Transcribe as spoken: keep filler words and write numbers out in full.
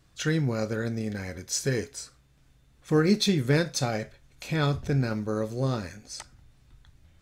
Extreme weather in the United States. For each event type, count the number of lines.